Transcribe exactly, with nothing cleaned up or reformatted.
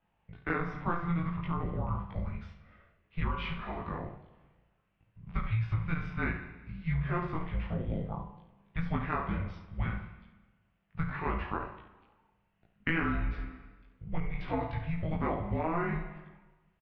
As president of the Fraternal Order of Bullies here in Chicago, the piece of this that you have some control over is what happens with the contract. And when we talk to people about why